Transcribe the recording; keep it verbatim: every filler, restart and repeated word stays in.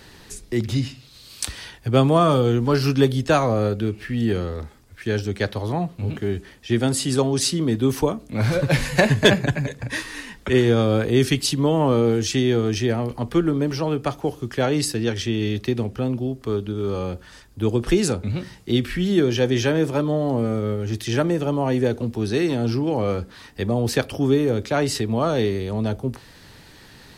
Et Guy ? Eh ben moi, euh, moi je joue de la guitare euh, depuis euh, depuis l'âge de quatorze ans. Mmh. Donc euh, j'ai vingt-six ans aussi, mais deux fois. et, euh, et effectivement, euh, j'ai euh, j'ai un, un peu le même genre de parcours que Clarisse, c'est-à-dire que j'ai été dans plein de groupes de euh, de reprises. Mmh. Et puis euh, j'avais jamais vraiment, euh, j'étais jamais vraiment arrivé à composer. Et un jour, euh, eh ben on s'est retrouvés, euh, Clarisse et moi, et on a composé.